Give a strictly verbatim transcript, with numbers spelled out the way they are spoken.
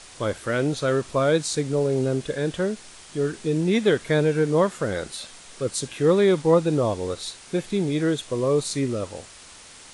"My friends," I replied, signaling them to enter, "you're in neither Canada nor France, but securely aboard the Nautilus, fifty meters below sea level."